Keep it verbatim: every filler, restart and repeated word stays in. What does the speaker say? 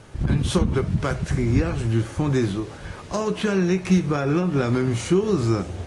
une sorte de patriarche du fond des eaux. Or, tu as l'équivalent de la même chose